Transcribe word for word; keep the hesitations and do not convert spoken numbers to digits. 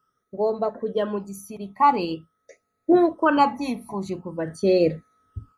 ngomba kujya mu gisirikare nkuko nabyifuje kuva kera